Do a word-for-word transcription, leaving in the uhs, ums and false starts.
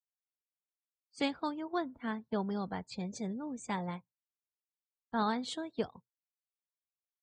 随后又问他有没有把全程录下来。保安说有。